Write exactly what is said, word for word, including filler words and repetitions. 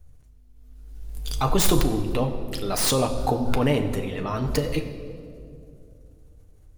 A questo punto, la sola componente rilevante è